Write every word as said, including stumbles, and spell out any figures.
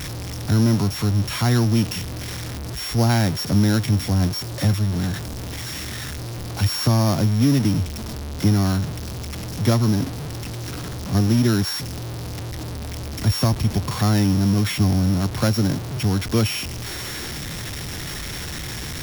I remember for an entire week, flags, American flags everywhere. I saw a unity in our government, our leaders. I saw people crying and emotional, and our president, George Bush,